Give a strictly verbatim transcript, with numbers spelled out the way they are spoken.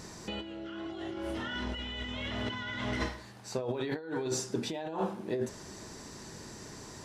So what you heard was the piano. It's